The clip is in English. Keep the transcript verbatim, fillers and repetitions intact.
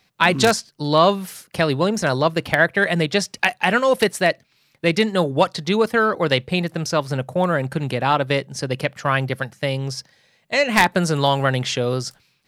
I just love Kelly Williams, and I love the character, and they just, I, I don't know if it's that they didn't know what to do with her, or they painted themselves in a corner and couldn't get out of it, and so they kept trying different things. And it happens in long-running shows.